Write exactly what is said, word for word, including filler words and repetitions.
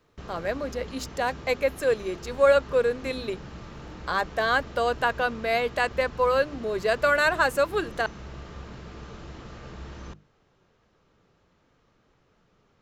हांवें म्हज्या इश्टाक एके चलयेची वळख करून दिल्ली. आतां तो ताका मेळटा तें पळोवन म्हज्या तोंडार हांसो फुलता.